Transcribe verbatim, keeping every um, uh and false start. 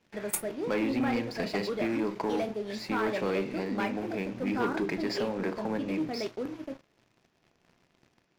By using names such as Yuyoko, Siwa Choi, and Lee Mung Heng, we hope to capture some of the common names.